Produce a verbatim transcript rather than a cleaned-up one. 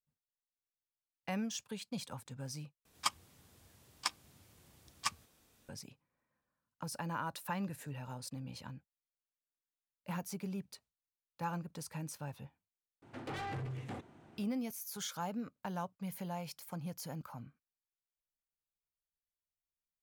M spricht nicht oft über sie. Über sie. Aus einer Art Feingefühl heraus, nehme ich an. Er hat sie geliebt. Daran gibt es keinen Zweifel. Ihnen jetzt zu schreiben, erlaubt mir vielleicht, von hier zu entkommen.